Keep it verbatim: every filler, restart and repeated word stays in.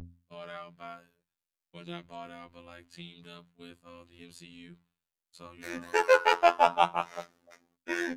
bought out by, was not bought out, but like teamed up with uh, the M C U. So, you know.